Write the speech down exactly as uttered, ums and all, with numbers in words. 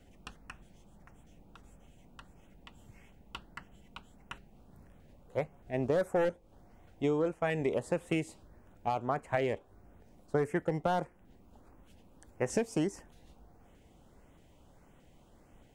Okay, and therefore you will find the S F Cs are much higher. So if you compare S F Cs